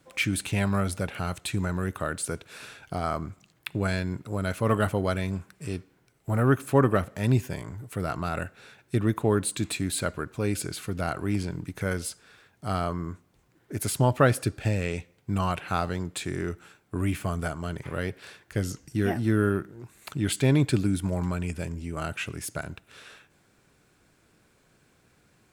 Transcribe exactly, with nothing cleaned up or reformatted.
choose cameras that have two memory cards. That um, when when I photograph a wedding, it when I photograph anything for that matter, it records to two separate places for that reason, because um, it's a small price to pay not having to refund that money, right? Because you're yeah. you're you're standing to lose more money than you actually spend.